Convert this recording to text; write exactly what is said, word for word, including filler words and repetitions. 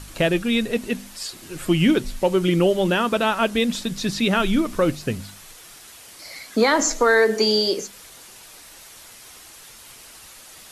category. It, it, it's for you, it's probably normal now, but I, I'd be interested to see how you approach things. Yes, for the